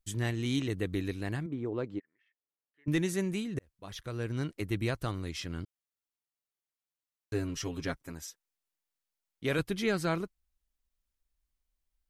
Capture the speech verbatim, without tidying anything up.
öznelliğiyle de belirlenen bir yola girmiş, kendinizin değil de başkalarının edebiyat anlayışının sığınmış olacaktınız. Yaratıcı yazarlık